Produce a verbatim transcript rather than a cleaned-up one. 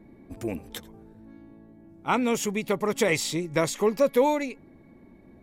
Punto. Hanno subito processi da ascoltatori